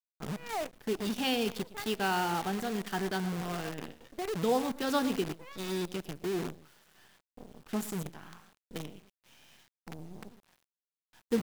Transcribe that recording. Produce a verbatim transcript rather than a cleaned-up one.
그 이해 깊이가 완전히 다르다는 걸 너무 뼈저리게 느끼게 되고 어, 그렇습니다. 네. 어,